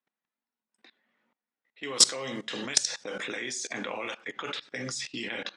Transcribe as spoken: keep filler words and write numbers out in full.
He was going to miss the place and all the good things he had.